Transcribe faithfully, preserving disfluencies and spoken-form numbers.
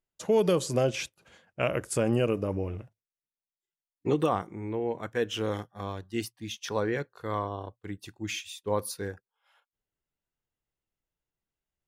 расходов, значит, акционеры довольны. Ну да, но опять же, десять тысяч человек при текущей ситуации